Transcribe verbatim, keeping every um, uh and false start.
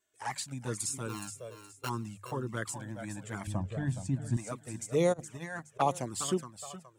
actually does the studies on the quarterbacks that are going to be in the draft. So I'm curious to see if there's any updates there. Thoughts on the Super